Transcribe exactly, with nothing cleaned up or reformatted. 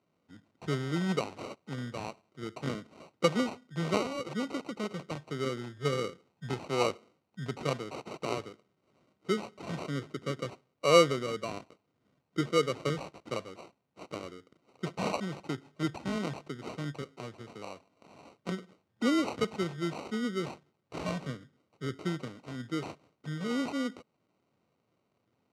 the leader in that team. But who, who, who was supposed to start the reserve before the trouble started? This person is supposed to earlier that, before the first trouble started. This person is to return us to the center of his life. And in the scriptures we see this pattern repeating in this movement